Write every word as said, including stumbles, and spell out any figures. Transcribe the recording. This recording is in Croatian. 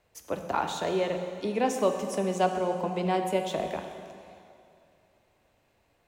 sportaša, jer igra s lopticom je zapravo kombinacija čega?